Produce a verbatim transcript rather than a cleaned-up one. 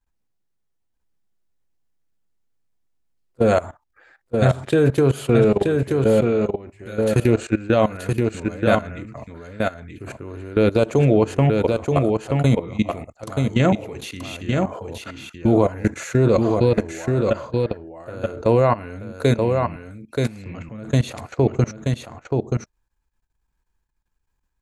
对啊，对啊，这就是这就是我觉得，这就是让人这就是让人挺为难的地方。就是我觉得在中国生活，在中国生活更有一种它更有烟火气息，烟火气息，不管是吃的、喝的、吃的、喝的、玩的，都让人更都让人更怎么说呢？更享受，更更享受，更。